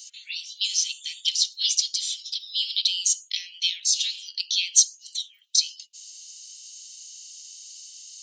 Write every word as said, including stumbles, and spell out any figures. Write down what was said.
brave music that gives voice to different communities and their struggle against authority.